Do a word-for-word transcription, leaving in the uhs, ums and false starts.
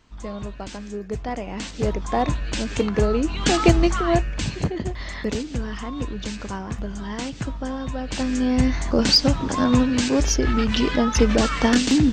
Jangan lupakan dulu getar ya, biar getar makin geli, makin nikmat. Beri belahan di ujung kepala, belai kepala batangnya, gosok dengan lembut si biji dan si batang.